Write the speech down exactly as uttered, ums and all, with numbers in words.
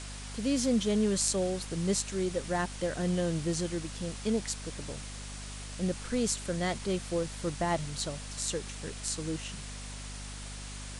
To these ingenuous souls, the mystery that wrapped their unknown visitor became inexplicable, and the priest from that day forth forbade himself to search for its solution.